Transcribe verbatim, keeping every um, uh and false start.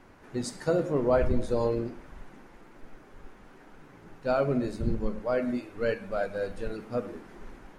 His colorful writings on Darwinism were widely read by the general public.